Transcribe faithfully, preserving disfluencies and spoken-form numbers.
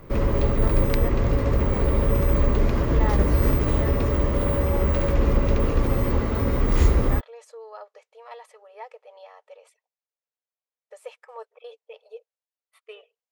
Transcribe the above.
Darle su autoestima a la seguridad que tenía Teresa. Entonces es como triste y sí.